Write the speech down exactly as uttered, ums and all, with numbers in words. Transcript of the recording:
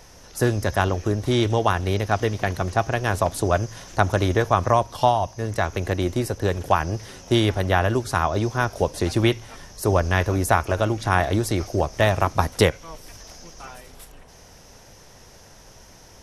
ซึ่งจากการลงพื้นที่เมื่อวานนี้นะครับได้มีการกำชับพนักงานสอบสวนทำคดีด้วยความรอบคอบเนื่องจากเป็นคดีที่สะเทือนขวัญที่ภรรยาและลูกสาวอายุห้าขวบเสียชีวิตส่วนนายทวีศักดิ์และก็ลูกชายอายุสี่ขวบได้รับบาดเจ็บ